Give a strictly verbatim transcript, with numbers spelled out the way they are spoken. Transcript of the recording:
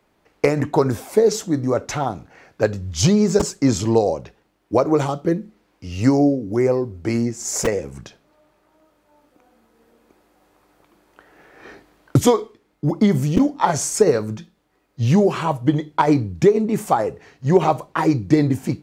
and confess with your tongue that Jesus is Lord, what will happen? You will be saved. So if you are saved, you have been identified. You have identification